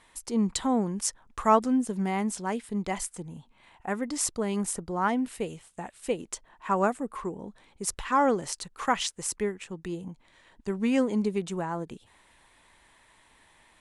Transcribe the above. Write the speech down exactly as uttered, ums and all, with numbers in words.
intones problems of man's life and destiny, ever displaying sublime faith that fate, however cruel, is powerless to crush the spiritual being, the real individuality.